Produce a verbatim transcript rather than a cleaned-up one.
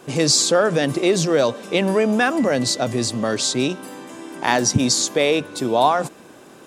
His servant Israel in remembrance of His mercy, as He spake to our